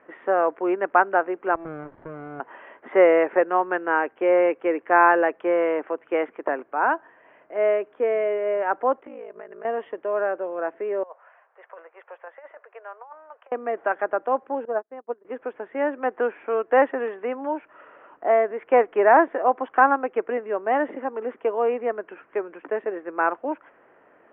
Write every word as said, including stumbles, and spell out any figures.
που είναι πάντα δίπλα μου σε φαινόμενα και καιρικά αλλά και φωτιές κτλ. Ε, και από ό,τι με ενημέρωσε τώρα το γραφείο της πολιτικής προστασίας, επικοινωνούν και με τα κατατόπους γραφεία πολιτικής προστασίας με τους τέσσερις δήμους ε, της Κέρκυρας, όπως κάναμε και πριν δύο μέρες. Είχα μιλήσει και εγώ ίδια με τους, και με τους τέσσερις δημάρχους